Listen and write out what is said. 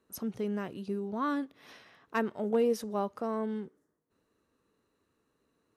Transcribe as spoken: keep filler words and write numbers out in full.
something that you want, I'm always welcome